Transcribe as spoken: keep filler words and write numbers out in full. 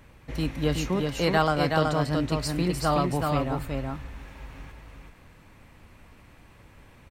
Petit i eixut era la de tots els antics fills de l'Albufera.